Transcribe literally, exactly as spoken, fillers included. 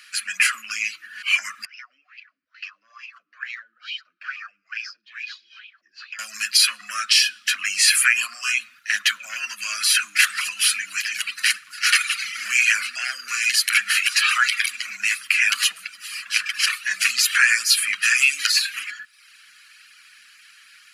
It's been truly heartwarming. It meant so much to Lee's family and to all of us who work closely with him. We have always been a tight-knit council, and these past few days